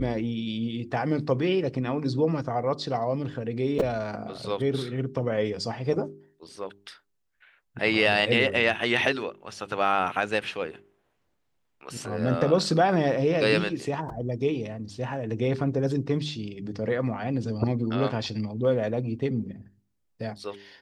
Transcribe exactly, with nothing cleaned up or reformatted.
ما يتعامل طبيعي، لكن اول اسبوع ما يتعرضش لعوامل خارجيه غير بالظبط. غير طبيعيه، صح كده؟ بالظبط. هي اه يعني هي حلو. هي هي حلوة بس هتبقى عذاب شوية. بس اه ما انت آه، بص بقى، ما هي جاية دي مني. سياحه علاجيه، يعني سياحه علاجيه، فانت لازم تمشي بطريقه معينه زي ما هو بيقول لك اه عشان موضوع العلاج يتم يعني بتاع. بالظبط.